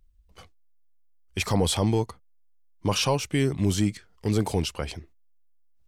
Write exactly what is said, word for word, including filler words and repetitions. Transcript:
Ich komme aus Hamburg, mache Schauspiel, Musik und Synchronsprechen.